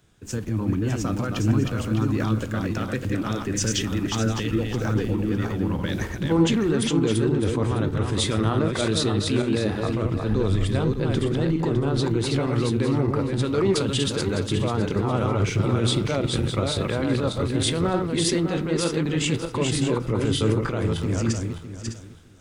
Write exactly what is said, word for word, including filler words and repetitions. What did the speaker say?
țări în România, să atragem noi personal de altă calitate din alte țări și din alte locuri ale Uniunii Europene. Un ciclu de studii de formare profesională care se întinde aproape de douăzeci de ani, pentru medic urmează găsirea unui loc de muncă. Însă dorința acestea de a activa într-un mare oraș universitar pentru a se realiza profesional este interpretată greșit, consideră profesorul Crain.